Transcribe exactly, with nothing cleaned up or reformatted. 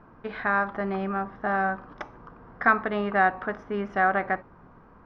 We have the name of the company that puts these out. I got